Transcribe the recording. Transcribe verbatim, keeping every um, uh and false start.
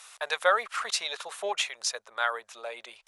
"And a very pretty little fortune," said the married lady.